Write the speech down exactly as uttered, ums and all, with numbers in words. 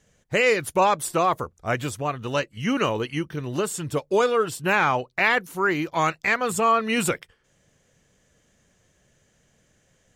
Hey, it's Bob Stauffer. I just wanted to let you know that you can listen to Oilers Now ad-free on Amazon Music.